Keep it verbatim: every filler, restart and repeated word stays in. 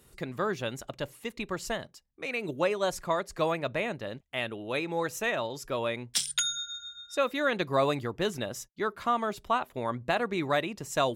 conversions up to fifty percent, meaning way less carts going abandoned and way more sales going. So if you're into growing your business, your commerce platform better be ready to sell